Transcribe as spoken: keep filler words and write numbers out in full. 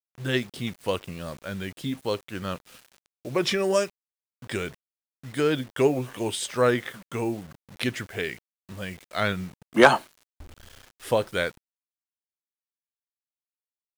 they keep fucking up, and they keep fucking up. But you know what? Good. Good. Go, go strike. Go get your pay. Like, I'm... Yeah. Fuck that.